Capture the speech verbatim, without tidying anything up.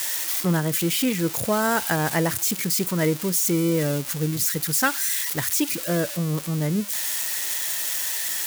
On a réfléchi, je crois, à, à l'article aussi qu'on allait poster euh, pour illustrer tout ça. L'article, euh, on, on a mis